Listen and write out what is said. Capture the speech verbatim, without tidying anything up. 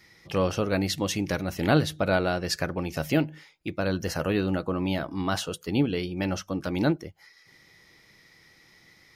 otros organismos internacionales para la descarbonización y para el desarrollo de una economía más sostenible y menos contaminante.